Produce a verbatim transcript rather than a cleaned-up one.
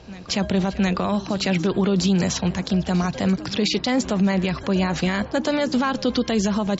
Życia prywatnego, chociażby urodziny są takim tematem, który się często w mediach pojawia. Natomiast warto tutaj zachować